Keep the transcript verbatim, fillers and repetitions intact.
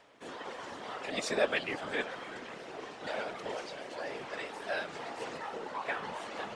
Can you see that menu from here? No, unfortunately, but it's um,